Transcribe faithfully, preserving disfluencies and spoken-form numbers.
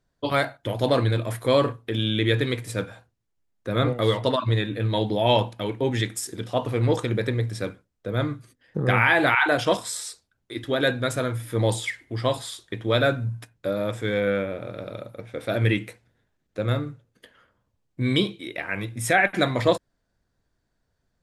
اللغة تعتبر من الافكار اللي بيتم اكتسابها، تمام، او ماشي. يعتبر من ال- الموضوعات او الاوبجكتس اللي بتتحط في المخ اللي بيتم اكتسابها، تمام. تمام. تعالى على شخص اتولد مثلا في مصر وشخص اتولد آه، في في في امريكا، تمام. مي يعني ساعة لما شخص